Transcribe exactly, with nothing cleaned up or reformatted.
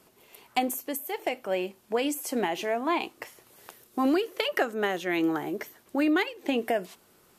and specifically ways to measure length. When we think of measuring length, we might think of